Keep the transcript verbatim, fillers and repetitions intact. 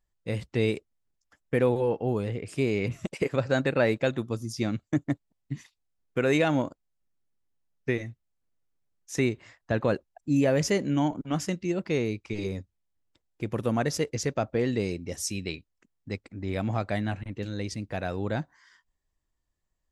Este, pero oh, es es que es bastante radical tu posición. Pero digamos, sí, sí, tal cual. Y a veces no, no has sentido que, que, que por tomar ese, ese papel de, de así, de, de, digamos acá en Argentina le dicen cara dura,